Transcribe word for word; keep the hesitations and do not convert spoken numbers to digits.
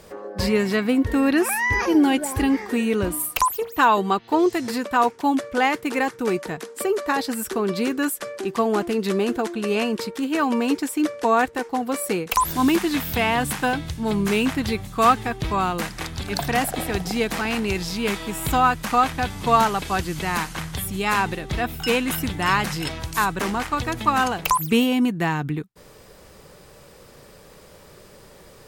Dias de aventuras e noites tranquilas. Que tal uma conta digital completa e gratuita, sem taxas escondidas e com um atendimento ao cliente que realmente se importa com você? Momento de festa, momento de Coca-Cola. Refresque seu dia com a energia que só a Coca-Cola pode dar. Se abra para felicidade. Abra uma Coca-Cola. B M W.